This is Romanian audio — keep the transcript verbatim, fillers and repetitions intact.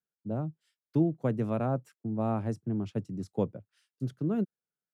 da? Tu cu adevărat, cumva, hai să spunem așa, te descoperi. Pentru că noi